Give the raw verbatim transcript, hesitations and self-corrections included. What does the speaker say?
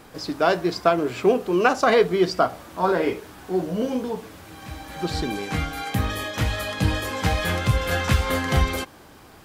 Felicidade de estarmos juntos nessa revista. Olha aí, o mundo do cinema.